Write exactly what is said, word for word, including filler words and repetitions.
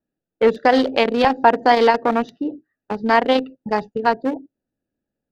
Euskal Herria fartsa delako noski, Aznarrek gaztigatu